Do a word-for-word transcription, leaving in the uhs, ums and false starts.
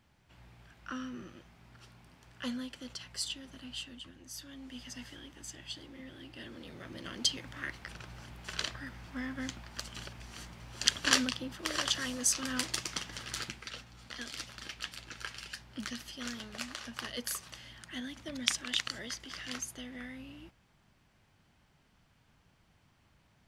Um, I like the texture that I showed you on this one because I feel like that's actually really good when you rub it onto your back or wherever. I'm looking forward to trying this one out. I like the feeling of that. It's, I like the massage bars because they're very